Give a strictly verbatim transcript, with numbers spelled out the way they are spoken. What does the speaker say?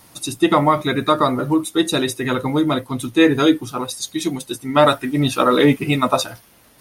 Sest iga maakleri taga on veel hulk spetsialiste, kellega on võimalik konsulteerida õigusalastes küsimustes ning määrata kinnisvarale õige hinnatase.